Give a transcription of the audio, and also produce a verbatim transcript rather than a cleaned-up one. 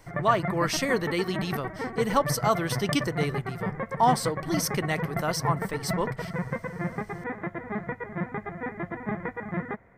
Like or share the Daily Devo. It helps others to get the Daily Devo. Also, please connect with us on Facebook.